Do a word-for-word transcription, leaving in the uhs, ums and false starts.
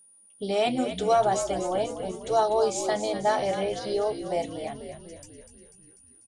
Lehen urtua bazegoen, urtuago izanen da erregio berrian.